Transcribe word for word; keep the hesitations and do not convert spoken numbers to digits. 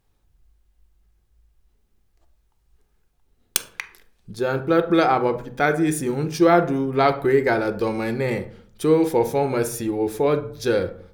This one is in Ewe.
Dzeŋkple kple abɔtadi si ŋutsua ɖu la koe gale dɔme nɛ tso fɔfɔme si wòfɔ dze